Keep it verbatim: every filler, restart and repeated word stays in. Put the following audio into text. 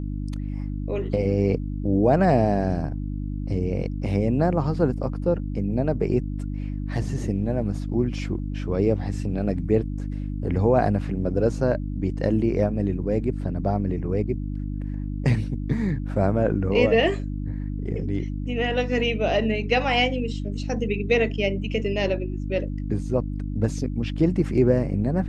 قولي. آه وانا آه هي انها اللي حصلت اكتر ان انا بقيت حاسس ان انا مسؤول شو شويه، بحس ان انا كبرت. اللي هو انا في المدرسه بيتقال لي اعمل الواجب فانا بعمل الواجب. فاهمه اللي ايه هو ده؟ يعني. دي نقلة غريبة ان الجامعة يعني مش مفيش حد بيجبرك، يعني دي كانت النقلة بالنسبة لك. بالظبط. بس مشكلتي في ايه بقى، ان انا